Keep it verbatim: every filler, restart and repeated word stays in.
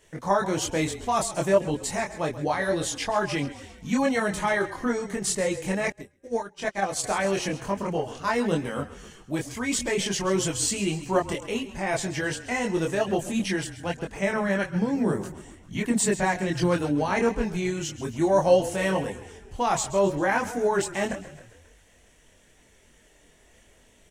cargo space, plus available tech like wireless charging, you and your entire crew can stay connected. Or check out a stylish and comfortable Highlander with three spacious rows of seating for up to eight passengers and with available features like the panoramic moonroof. You can sit back and enjoy the wide open views with your whole family. Plus, both RAV fours and